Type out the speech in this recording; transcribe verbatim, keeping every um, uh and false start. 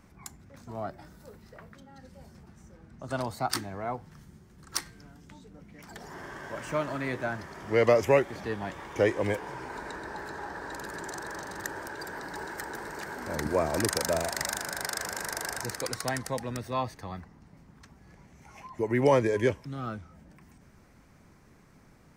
Right. I don't know what's happening there, Al. Right, shine it on here, Dan. Whereabouts, right? Just here, mate. Okay, I'm it. Oh, wow, look at that. It's got the same problem as last time. You got to rewind it, have you? No.